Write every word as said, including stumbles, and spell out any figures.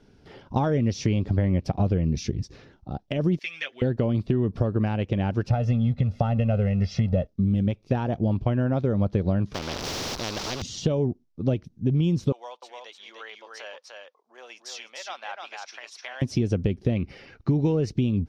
our industry and comparing it to other industries. Uh, everything that we're going through with programmatic and advertising, you can find another industry that mimicked that at one point or another and what they learned from it. And I'm so, like, it means the world to me that you were able to, to really zoom in on that, because transparency is a big thing. Google is being